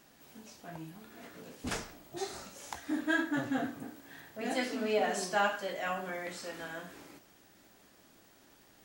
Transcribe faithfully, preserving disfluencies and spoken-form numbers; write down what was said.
That's funny, huh? We took, we uh, stopped at Elmer's and uh,